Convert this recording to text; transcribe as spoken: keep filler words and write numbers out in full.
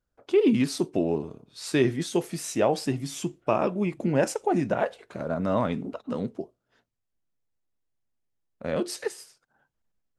Que isso, pô? Serviço oficial, serviço pago e com essa qualidade, cara? Não, aí não dá não, pô. É, eu disse.